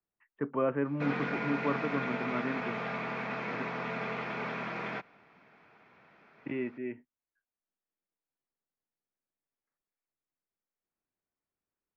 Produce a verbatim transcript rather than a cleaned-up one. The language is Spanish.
se puede hacer muy, fu- muy fuerte con su entrenamiento. Sí, sí.